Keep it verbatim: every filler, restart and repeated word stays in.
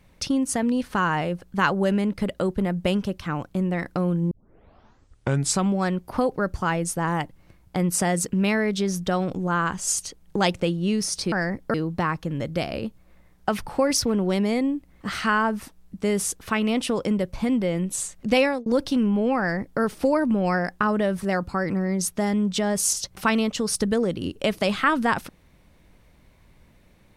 eighteen seventy-five that women could open a bank account in their own. And someone, quote, replies that and says marriages don't last like they used to or back in the day. Of course, when women have this financial independence, they are looking more or for more out of their partners than just financial stability. If they have that